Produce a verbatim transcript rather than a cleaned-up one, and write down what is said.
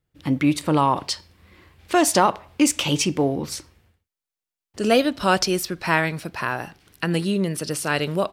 and beautiful art. First up is Katy Balls. The Labour Party is preparing for power, and the unions are deciding what